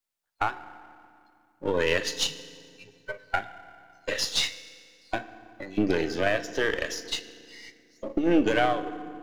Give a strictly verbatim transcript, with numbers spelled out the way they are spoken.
tá? Oeste, tá? Este, tá? Em inglês, wester, este. Um grau